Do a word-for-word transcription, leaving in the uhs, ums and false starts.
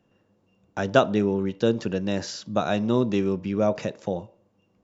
I doubt they will return to the nest but I know they will be well cared for